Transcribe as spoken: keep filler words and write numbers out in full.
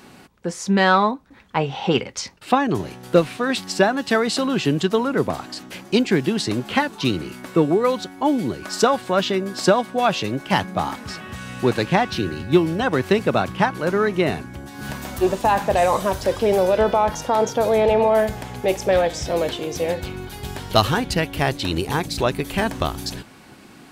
The smell, I hate it. Finally, the first sanitary solution to the litter box. Introducing Cat Genie, the world's only self-flushing, self-washing cat box. With the Cat Genie, you'll never think about cat litter again. The fact that I don't have to clean the litter box constantly anymore makes my life so much easier. The high-tech Cat Genie acts like a cat box,